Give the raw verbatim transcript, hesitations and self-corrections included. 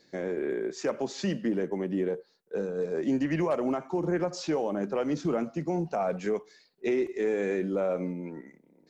eh, sia possibile, come dire, eh, individuare una correlazione tra la misura anticontagio e eh, il,